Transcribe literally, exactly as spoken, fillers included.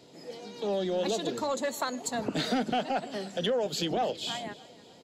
Oh, you're I lovely. Should have called her Phantom. And you're obviously Welsh. I am.